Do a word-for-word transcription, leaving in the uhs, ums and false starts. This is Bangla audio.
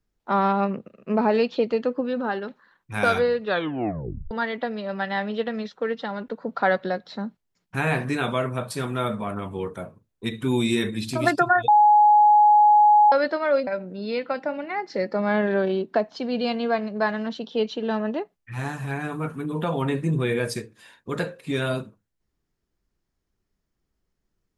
আহ ভালোই, খেতে তো খুবই ভালো। হ্যাঁ। তবে যাই বল, তোমার এটা মি- মানে আমি যেটা মিস করেছি, আমার তো খুব খারাপ লাগছে। হ্যাঁ, একদিন আবার ভাবছি আমরা বানাবো ওটা, একটু ইয়ে বৃষ্টি তবে বৃষ্টি। তোমার তবে তোমার ওই ইয়ের কথা মনে আছে? তোমার ওই কাচ্চি বিরিয়ানি বানি- বানানো শিখিয়েছিল আমাদের। হ্যাঁ হ্যাঁ, আমার মানে ওটা অনেকদিন হয়ে গেছে। ওটা কি, আহ,